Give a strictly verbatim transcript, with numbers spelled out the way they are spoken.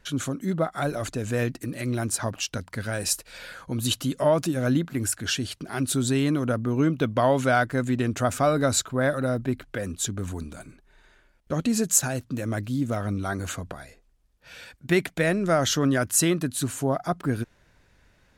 schon von überall auf der Welt in Englands Hauptstadt gereist, um sich die Orte ihrer Lieblingsgeschichten anzusehen oder berühmte Bauwerke wie den Trafalgar Square oder Big Ben zu bewundern. Doch diese Zeiten der Magie waren lange vorbei. Big Ben war schon Jahrzehnte zuvor abgerissen.